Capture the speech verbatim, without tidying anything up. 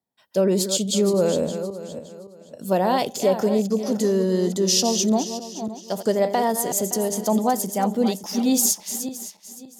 dans le studio, euh, voilà, qui a connu beaucoup de, de changements. Alors que pas, cet, cet endroit, c'était un peu les coulisses